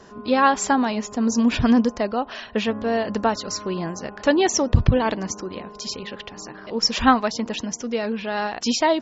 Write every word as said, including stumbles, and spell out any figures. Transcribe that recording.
Ja sama jestem zmuszona do tego, żeby dbać o swój język. To nie są popularne studia w dzisiejszych czasach. Usłyszałam właśnie też na studiach, że dzisiaj